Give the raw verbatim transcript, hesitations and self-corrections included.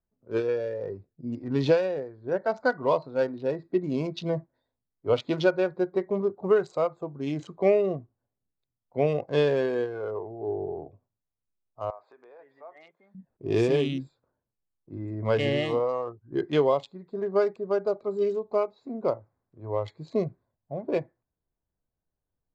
É, e ele já é, já é casca grossa, já, ele já é experiente, né? Eu acho que ele já deve ter, ter conver- conversado sobre isso com, com é, o, a C B F, sabe? É Sim, isso. E, mas ele, é, vai- eu, eu acho que, que ele vai, que vai dar, trazer resultado, sim, cara. Eu acho que sim. Vamos ver.